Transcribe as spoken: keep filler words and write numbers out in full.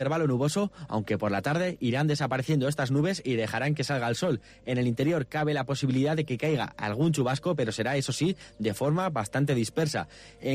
Intervalo nuboso, aunque por la tarde irán desapareciendo estas nubes y dejarán que salga el sol. En el interior cabe la posibilidad de que caiga algún chubasco, pero será, eso sí, de forma bastante dispersa. En